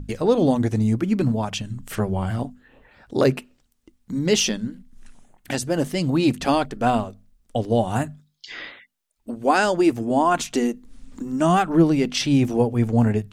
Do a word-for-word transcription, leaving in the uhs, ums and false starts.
a little longer than you, but you've been watching for a while. Like, mission has been a thing we've talked about a lot. While we've watched it not really achieve what we've wanted it